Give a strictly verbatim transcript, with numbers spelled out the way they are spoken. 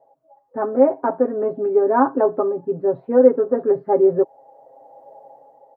També ha permès millorar l'automatització de totes les àrees de